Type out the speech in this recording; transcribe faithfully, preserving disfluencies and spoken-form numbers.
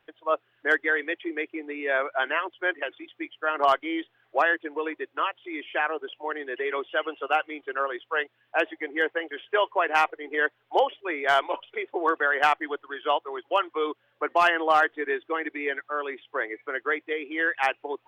Peninsula. Mayor Gary Mitchie making the uh, announcement as he speaks Groundhogese. Wyerton Willie did not see his shadow this morning at eight oh seven, so that means an early spring. As you can hear, things are still quite happening here. Mostly, uh, most people were very happy with the result. There was one boo, but by and large, it is going to be an early spring. It's been a great day here at both